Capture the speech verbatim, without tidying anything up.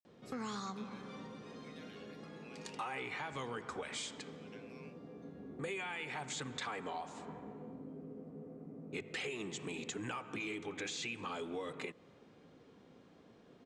Rom. I have a request. May I have some time off? It pains me to not be able to see my work in